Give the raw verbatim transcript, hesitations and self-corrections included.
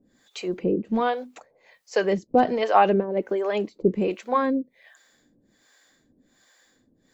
to page one. So this button is automatically linked to page one.